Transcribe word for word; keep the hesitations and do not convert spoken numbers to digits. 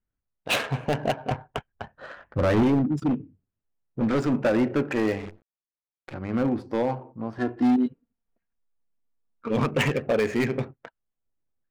Por ahí un, resu- un resultadito que, que a mí me gustó, no sé a ti cómo te haya parecido.